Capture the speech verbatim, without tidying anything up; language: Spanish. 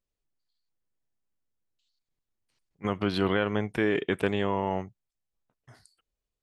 No, pues yo realmente he tenido